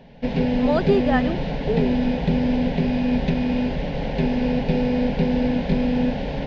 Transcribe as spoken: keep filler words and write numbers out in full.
మోదీ గారు